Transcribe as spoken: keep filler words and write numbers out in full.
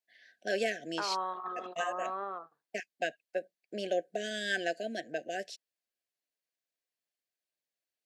เราอยากมีอ๋อ ชีวิตแบบว่าแบบ อยากแบบ แบบมีรถบ้าน แล้วก็เหมือนแบบว่า ข